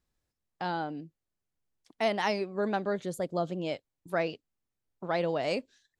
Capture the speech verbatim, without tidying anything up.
Um, and I remember just like loving it right, right away.